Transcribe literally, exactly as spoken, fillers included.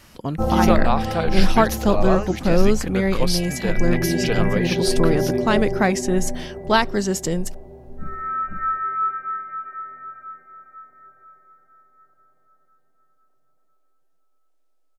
on fire. In heartfelt lyrical prose, Mary and Mace Hegler weaves the unforgettable story of the climate crisis, Black resistance,